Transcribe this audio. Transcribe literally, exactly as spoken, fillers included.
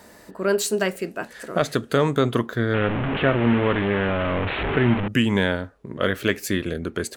curând și să-mi dai feedback. Așteptăm, pentru că chiar uneori prind bine reflexiile de peste